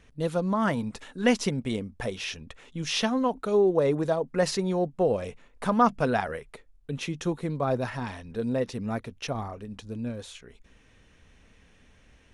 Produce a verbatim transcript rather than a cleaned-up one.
Never mind, let him be impatient. You shall not go away without blessing your boy. Come up, Alaric." And she took him by the hand and led him like a child into the nursery.